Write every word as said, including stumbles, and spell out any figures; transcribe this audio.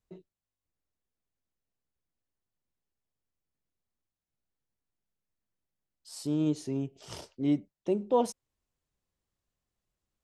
Sim, sim. E tem que torcer.